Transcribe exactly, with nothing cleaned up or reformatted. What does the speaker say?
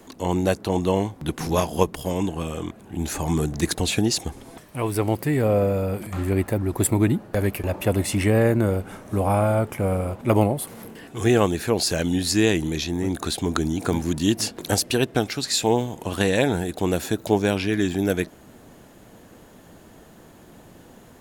en attendant de pouvoir reprendre une forme d'expansionnisme. Alors vous inventez euh, une véritable cosmogonie avec la pierre d'oxygène, euh, l'oracle, euh, l'abondance. Oui, en effet, on s'est amusé à imaginer une cosmogonie, comme vous dites, inspirée de plein de choses qui sont réelles et qu'on a fait converger les unes avec